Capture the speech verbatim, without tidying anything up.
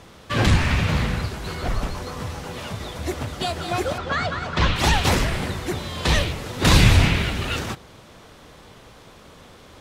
Get ready, fight!